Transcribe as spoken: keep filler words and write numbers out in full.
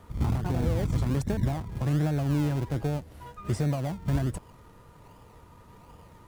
Esan beste, da, orain dela lau mila urteko izen bada, penalitza.